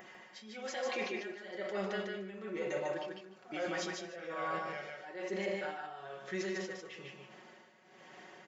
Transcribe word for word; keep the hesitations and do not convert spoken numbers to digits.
she was like okay okay. At that point of time, remember we had the barbecue with my cik. Then after that, uh, Friza just approached me.